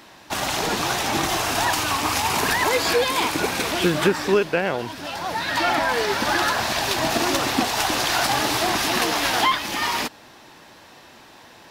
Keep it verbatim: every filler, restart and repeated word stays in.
Where's she at? She just slid down.